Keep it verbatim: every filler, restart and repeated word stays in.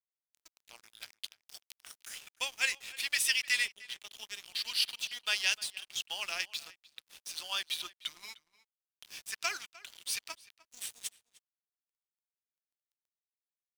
dans le lac. Bon, allez, film et séries télé. Bon, j'ai pas trop regardé grand chose. Je continue Mayans tout doucement là, épisode, saison un, épisode deux. C'est pas le. C'est pas.